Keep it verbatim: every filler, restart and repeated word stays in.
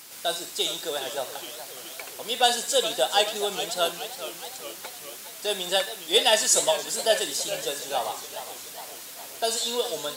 但是建议各位还是要改。我们一般是这里的 I Q 跟名称，这个名称原来是什么，我们是在这里新增，知道吧？但是因为我们